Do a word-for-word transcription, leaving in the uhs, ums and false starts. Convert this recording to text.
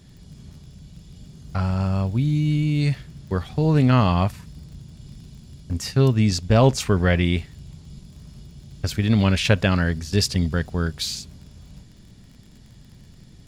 Uh, we were holding off until these belts were ready because we didn't want to shut down our existing brickworks.